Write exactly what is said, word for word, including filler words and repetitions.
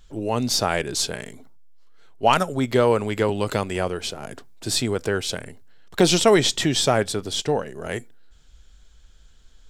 one side is saying. Why don't we go and we go look on the other side to see what they're saying? Because there's always two sides of the story, right?